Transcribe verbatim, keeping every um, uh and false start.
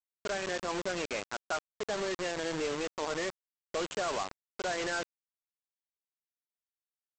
우크라이나 정상에게 각각 회담을 제안하는 내용의 서한을 러시아와 우크라이나